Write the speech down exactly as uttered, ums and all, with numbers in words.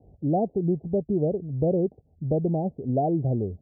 लाचलुचपतीवर बरेच बदमाश लाल झाले.